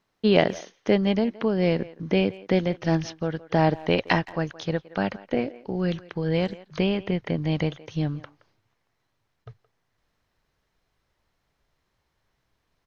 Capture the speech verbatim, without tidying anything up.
¿Querías tener el poder de teletransportarte a cualquier parte o el poder de detener el tiempo?